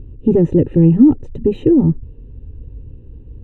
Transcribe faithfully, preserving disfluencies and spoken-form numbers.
He does look very hot, to be sure.